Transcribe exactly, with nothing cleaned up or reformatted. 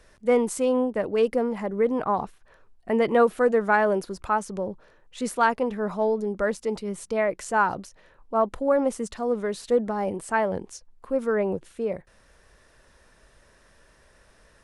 Then, seeing that Wakem had ridden off, and that no further violence was possible, she slackened her hold and burst into hysteric sobs, while poor Missus Tulliver stood by in silence, quivering with fear.